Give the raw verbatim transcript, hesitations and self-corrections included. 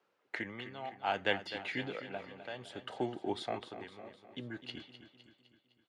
Culminant à d'altitude, la montagne se trouve au centre des monts Ibuki.